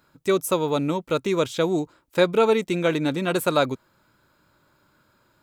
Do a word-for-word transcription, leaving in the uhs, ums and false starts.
ನೃತ್ಯೋತ್ಸವವನ್ನು ಪ್ರತಿ ವರ್ಷವೂ ಫೆಬ್ರವರಿ ತಿಂಗಳಿನಲ್ಲಿ ನಡೆಸಲಾಗುತ್ತದೆ.